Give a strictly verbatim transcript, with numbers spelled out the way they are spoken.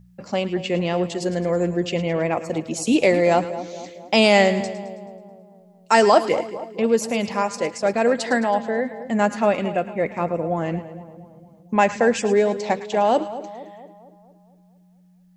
McLean, Virginia, which is in the Northern Virginia, right outside of D C area. And I loved it. It was fantastic. So I got a return offer, and that's how I ended up here at Capital One. My first real tech job